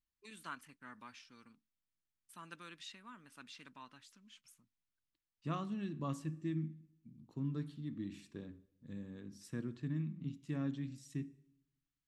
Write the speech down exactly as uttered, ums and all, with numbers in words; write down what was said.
Bu yüzden tekrar başlıyorum. Sende böyle bir şey var mı? Mesela bir şeyle bağdaştırmış mısın? Ya az önce bahsettiğim konudaki gibi işte e, serotonin ihtiyacı